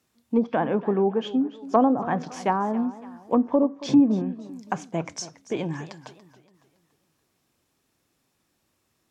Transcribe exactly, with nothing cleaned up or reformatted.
nicht nur einen ökologischen, sondern auch einen sozialen und produktiven Aspekt beinhaltet.